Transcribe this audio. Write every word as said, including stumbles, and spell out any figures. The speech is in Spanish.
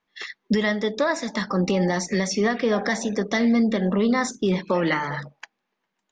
Durante todas estas contiendas la ciudad quedó casi totalmente en ruinas y despoblada.